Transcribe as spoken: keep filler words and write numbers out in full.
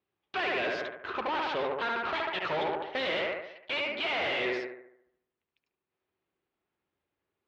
Biggest commercial and practical fair in years.